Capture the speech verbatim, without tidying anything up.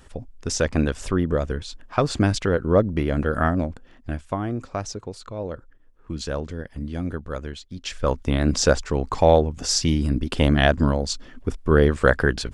the second of three brothers, housemaster at Rugby under Arnold, and a fine classical scholar, whose elder and younger brothers each felt the ancestral call of the sea and became admirals with brave records of